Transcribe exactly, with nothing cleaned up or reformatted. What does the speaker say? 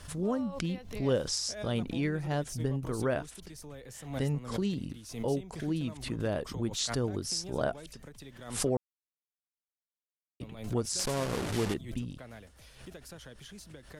One deep bliss thine ear hath been bereft, then cleave, O cleave to that which still is left, for what sorrow would it be?